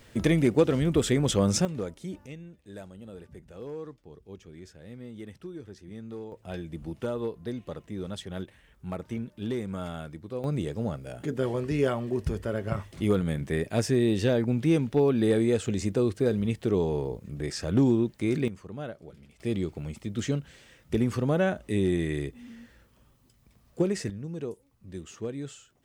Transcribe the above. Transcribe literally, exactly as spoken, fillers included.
Y treinta y cuatro minutos, seguimos avanzando aquí en La Mañana del Espectador por ocho diez A M y en estudios recibiendo al diputado del Partido Nacional, Martín Lema. Diputado, buen día, ¿cómo anda? ¿Qué tal? Buen día, un gusto estar acá. Igualmente. Hace ya algún tiempo le había solicitado usted al ministro de Salud que le informara, o al ministerio como institución, que le informara eh, cuál es el número de usuarios